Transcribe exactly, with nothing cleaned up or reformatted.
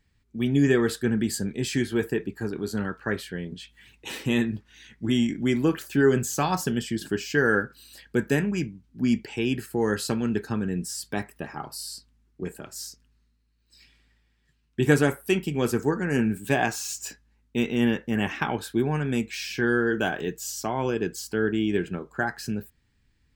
we knew there was going to be some issues with it because it was in our price range. And we we looked through and saw some issues for sure, but then we we paid for someone to come and inspect the house with us. Because our thinking was, if we're going to invest in, in, a, in a house, we want to make sure that it's solid, it's sturdy, there's no cracks in the...